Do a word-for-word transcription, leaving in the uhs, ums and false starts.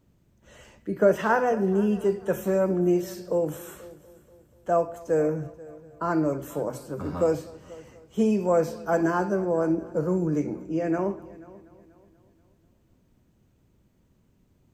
Because Harald needed the firmness of Doctor Arnold Forster, uh-huh. because he was another one ruling, you know.